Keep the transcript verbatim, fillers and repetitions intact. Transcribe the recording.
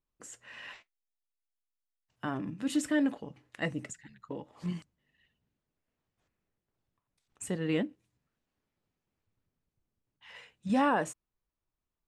um, which is kind of cool. I think it's kind of cool. Say it again. Yes.